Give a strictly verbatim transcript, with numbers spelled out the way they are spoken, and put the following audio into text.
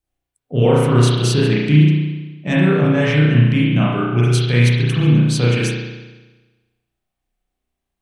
Or for a specific beat, enter a measure and beat number with a space between them, such as